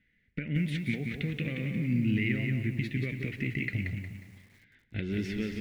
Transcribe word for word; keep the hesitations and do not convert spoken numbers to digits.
bei uns gemacht hat. Leon, wie bist du überhaupt auf die Idee gekommen? Also es war